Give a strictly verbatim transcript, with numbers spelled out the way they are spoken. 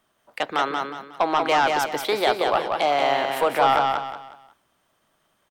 Och att man, om man blir arbetsbefriad då, eh, får dra